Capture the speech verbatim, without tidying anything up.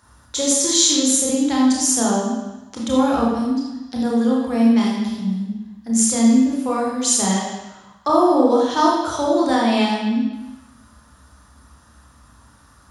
Just as she was sitting down to sew, the door opened, and a little gray man came in, and standing before her said, "Oh, how cold I am!"